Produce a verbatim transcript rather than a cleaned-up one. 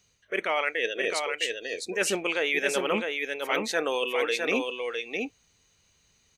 మీరు కావాలంటే ఏదైనా కావాలంటే ఏదైనా ఇంతే సింపుల్ గా ఈ విధంగా మనం ఈ విధంగా ఫంక్షన్ ఓవర్లోడింగ్ ని